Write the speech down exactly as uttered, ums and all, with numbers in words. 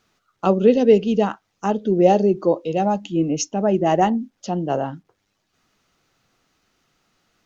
Aurrera begira hartu beharreko erabakien eztabaidaran txanda da.